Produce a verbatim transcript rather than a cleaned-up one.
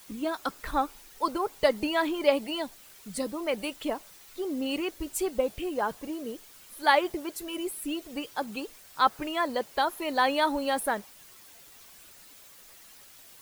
ਦੀਆਂ ਅੱਖਾਂ ਉਦੋਂ ਟੱਡੀਆਂ ਹੀ ਰਹਿ ਗਈਆਂ ਜਦੋਂ ਮੈਂ ਦੇਖਿਆ ਕਿ ਮੇਰੇ ਪਿੱਛੇ ਬੈਠੇ ਯਾਤਰੀ ਨੇ ਫਲਾਈਟ ਵਿੱਚ ਮੇਰੀ ਸੀਟ ਦੇ ਅੱਗੇ ਆਪਣੀਆਂ ਲੱਤਾਂ ਫੈਲਾਈਆਂ ਹੋਈਆਂ ਸਨ।